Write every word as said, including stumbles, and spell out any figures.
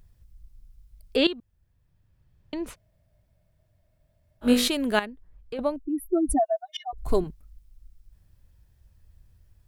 এই machine gun এবং পিস্তল চালানোয় সক্ষম।